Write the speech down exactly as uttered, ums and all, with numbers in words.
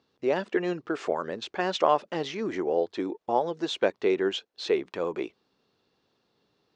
The afternoon performance passed off as usual to all of the spectators save Toby.